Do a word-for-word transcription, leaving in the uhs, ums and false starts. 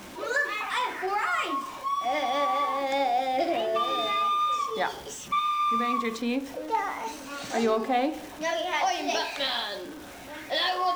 Yeah. You banged your teeth? Are you okay? No, you have oh, you Batman. And I want